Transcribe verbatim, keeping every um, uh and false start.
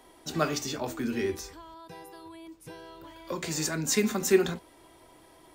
Mal richtig aufgedreht. Okay, sie ist eine zehn von zehn und hat